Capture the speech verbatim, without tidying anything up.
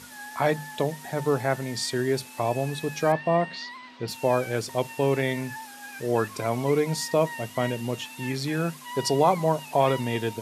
I don't ever have any serious problems with Dropbox as far as uploading or downloading stuff. I find it much easier. It's a lot more automated